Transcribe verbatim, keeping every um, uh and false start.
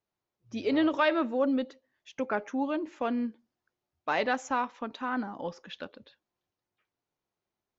Die Innenräume wurden mit Stuckaturen von Baldassare Fontana ausgestattet.